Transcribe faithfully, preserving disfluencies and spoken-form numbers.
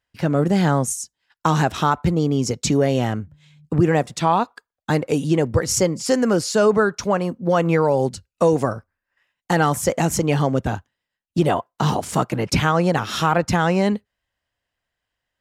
You come over to the house. I'll have hot paninis at two a.m. We don't have to talk. I, you know, send send the most sober twenty-one year old over, and I'll say I'll send you home with a, you know, oh fucking Italian, a hot Italian.